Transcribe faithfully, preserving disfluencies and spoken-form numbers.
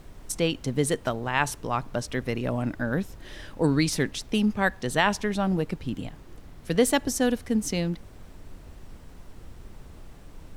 state to visit the last blockbuster video on Earth, or research theme park disasters on Wikipedia. For this episode of Consumed,